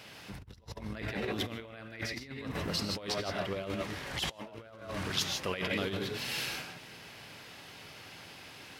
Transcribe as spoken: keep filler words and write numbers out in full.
Like it was going to be one of them nights again, but listen, the boys adapted well and responded well, and we're just delighted now.